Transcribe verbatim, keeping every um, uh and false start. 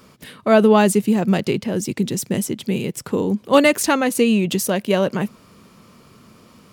Or otherwise, if you have my details, you can just message me. It's cool. Or next time I see you, just like yell at my